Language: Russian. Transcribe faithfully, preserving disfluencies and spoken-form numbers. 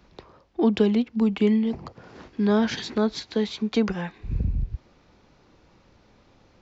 удалить будильник на шестнадцатое сентября